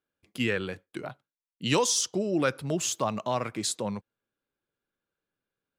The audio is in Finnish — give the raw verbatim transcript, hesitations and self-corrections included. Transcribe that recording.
kiellettyä. Jos kuulet mustan arkiston